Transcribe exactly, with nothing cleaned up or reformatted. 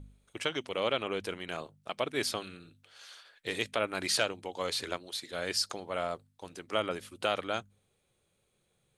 Escuchar que por ahora no lo he terminado. Aparte son, es, es para analizar un poco a veces la música, es como para contemplarla, disfrutarla.